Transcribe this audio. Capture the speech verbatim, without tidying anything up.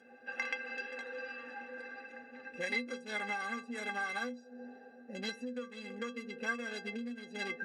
Queridos hermanos y hermanas, en este domingo dedicado a la Divina Misericordia,